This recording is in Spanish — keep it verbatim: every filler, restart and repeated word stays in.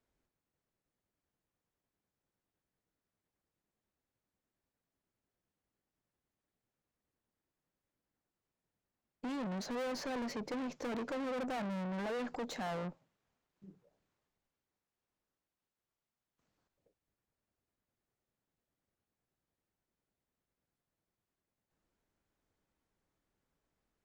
Sí, no sabía eso de los sitios históricos, de verdad, no, no lo había escuchado.